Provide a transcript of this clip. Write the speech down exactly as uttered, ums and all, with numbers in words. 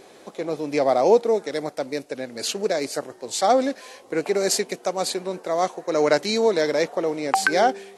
que no es de un día para otro, queremos también tener mesura y ser responsables, pero quiero decir que estamos haciendo un trabajo colaborativo, le agradezco a la universidad